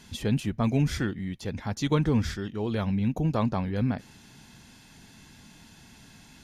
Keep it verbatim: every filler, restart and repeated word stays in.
选举办公室与检察机关证实有两名工党党员买